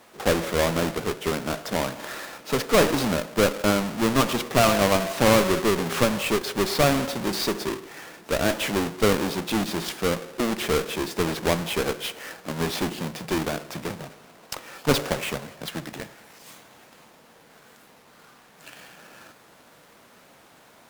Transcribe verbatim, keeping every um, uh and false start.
pay for our neighbourhood during that time. So it's great, isn't it, that um, we're not just ploughing our own furrow, we're building friendships, we're saying to this city that actually there is a Jesus for all churches, there is one church, and we're seeking to do that together. Let's pray, shall we, as we begin.